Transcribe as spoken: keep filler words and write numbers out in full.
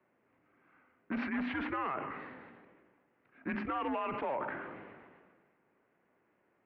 It's, it's just not. It's not a lot of talk.